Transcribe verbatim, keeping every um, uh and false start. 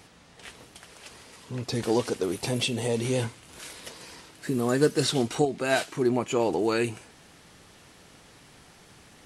I'm going to take a look at the retention head here. So, you know, I got this one pulled back pretty much all the way.